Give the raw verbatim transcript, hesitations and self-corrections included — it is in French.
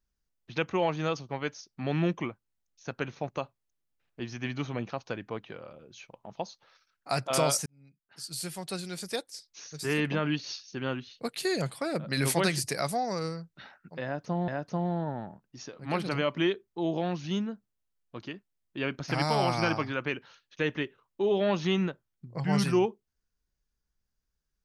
Je l'appelais Orangina, sauf qu'en fait, mon oncle, il s'appelle Fanta. Et il faisait des vidéos sur Minecraft à l'époque, euh, sur, en France. Attends, Euh, c'est The Fantasy neuf cent soixante-quatre? c'est neuf cent soixante-quatre? bien lui, c'est bien lui. Ok, incroyable. Euh, Mais le donc moi, Fanta je... existait avant. euh, Eh Fanta. attends, eh attends. Il s'est- Ok, Moi, je l'avais j'attends. appelé Orangine, ok? Il y avait... Parce qu'il n'y avait pas Orangina à l'époque, je Ah, l'appelais. Je l'avais appelé Orangine Orangine. Bulot.